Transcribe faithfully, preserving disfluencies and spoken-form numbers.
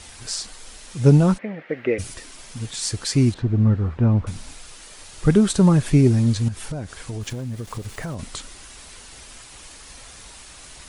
The knocking at the gate, which succeeded to the murder of Duncan, produced in my feelings an effect for which I never could account.